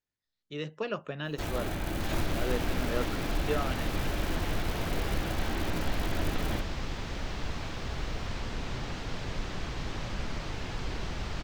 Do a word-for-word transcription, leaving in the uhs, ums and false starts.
Y después los penales igual. A ver, de otras cuestiones.